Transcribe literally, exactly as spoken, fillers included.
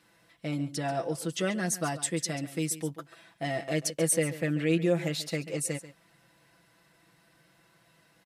And uh, also join us via Twitter and Facebook uh, at S A F M Radio, hashtag S A F M.